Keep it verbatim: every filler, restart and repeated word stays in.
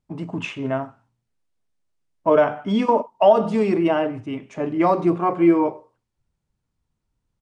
di cucina. Ora, io odio i reality, cioè li odio proprio